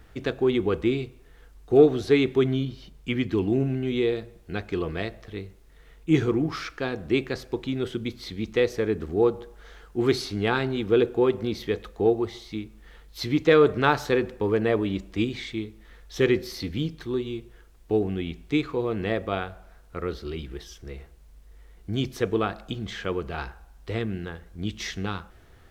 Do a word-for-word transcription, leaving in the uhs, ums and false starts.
і такої води ковзає по ній і відлумнює на кілометри, і грушка дика спокійно собі цвіте серед вод у весняній великодній святковості, цвіте одна серед повеневої тиші, серед світлої, повної тихого неба розлий весни. Ні, це була інша вода, темна, нічна,